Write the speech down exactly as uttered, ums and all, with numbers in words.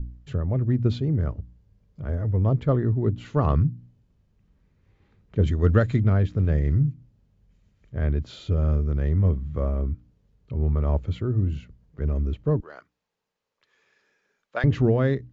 Sir, I want to read this email. I, I will not tell you who it's from, because you would recognize the name, and it's uh, the name of uh, a woman officer who's been on this program. Thanks, Roy.